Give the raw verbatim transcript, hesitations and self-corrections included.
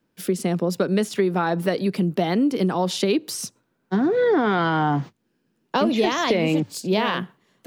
free samples, but mystery vibe that you can bend in all shapes. Ah. Oh, yeah. You should, yeah. yeah.